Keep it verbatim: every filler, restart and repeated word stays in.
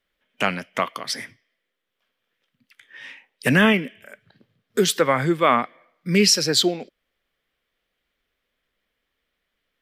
tänne takaisin. Ja näin, ystävä hyvä, missä se sun